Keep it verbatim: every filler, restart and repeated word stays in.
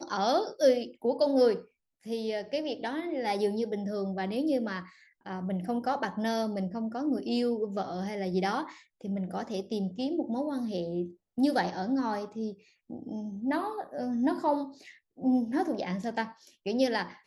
ở của con người thì cái việc đó là dường như bình thường. Và nếu như mà à, mình không có partner, mình không có người yêu, vợ hay là gì đó, thì mình có thể tìm kiếm một mối quan hệ như vậy ở ngoài thì nó nó không nó thuộc dạng sao ta, kiểu như là